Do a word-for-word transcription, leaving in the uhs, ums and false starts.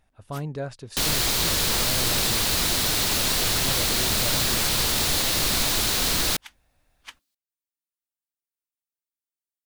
A fine dust of